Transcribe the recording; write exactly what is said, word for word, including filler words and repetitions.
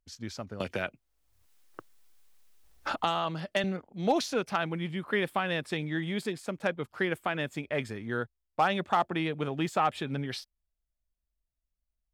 to do something like that. Um, and most of the time when you do creative financing, you're using some type of creative financing exit. You're buying a property with a lease option, and then you're